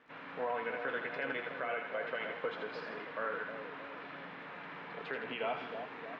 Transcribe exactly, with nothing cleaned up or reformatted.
we're only going to further contaminate the product by trying to push this any farther. I'll turn the heat off.